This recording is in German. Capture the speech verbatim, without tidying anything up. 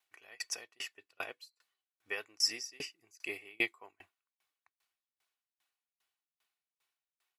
gleichzeitig betreibst, werden sie sich ins Gehege kommen.